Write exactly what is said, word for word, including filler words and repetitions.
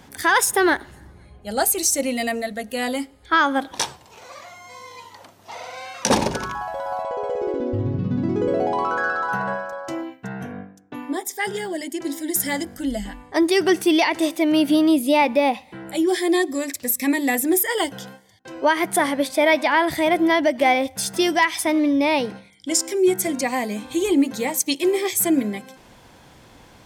خلاص تمام. يلا سير اشتري لنا من البقالة. حاضر. ما تفعل يا ولدي بالفلوس هذه كلها. أنتي قلتي لي أتهتمي فيني زيادة. أيوة أنا قلت، بس كمان لازم أسألك. واحد صاحب اشترى جعالة خيرت من البقالة تشتي وقع أحسن مني. ليش كمية الجعالة هي المقياس في إنها أحسن منك؟